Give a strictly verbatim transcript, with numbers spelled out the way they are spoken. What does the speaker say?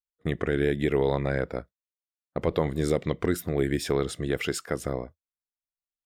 не прореагировала на это, а потом внезапно прыснула и, весело рассмеявшись, сказала: